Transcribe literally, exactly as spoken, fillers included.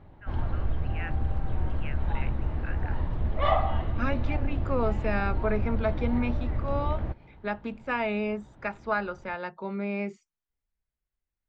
Ay, qué rico. O sea, por ejemplo, aquí en México la pizza es casual, o sea, la comes